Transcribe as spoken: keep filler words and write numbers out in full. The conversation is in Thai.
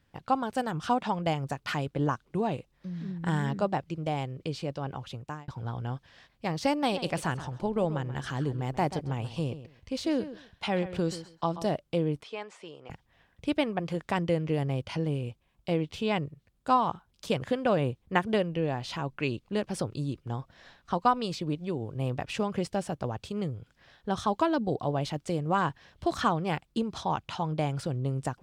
ก็มักจะนำเข้าทองแดงจากไทยเป็นหลักด้วยอ่าก็แบบดินแดนเอเชียตะวันออกเฉียงใต้ของเราเนาะอย่างเช่นในเอกสารของพวกโรมันนะคะหรือแม้แต่จดหมายเหตุที่ชื่อ Periplus of the Erythraean Sea เนี่ยที่เป็นบันทึกการเดินเรือในทะเลเอริเทรียนก็เขียนขึ้นโดยนักเดินเรือชาวกรีกเลือดผสมอียิปต์เนาะเขาก็มีชีวิตอยู่ในแบบช่วงคริสตศตวรรษที่หนึ่งแล้วเขาก็ระบุเอาไว้ชัดเจนว่าพวกเขาเนี่ย import ทองแดงส่วนหนึ่งจาก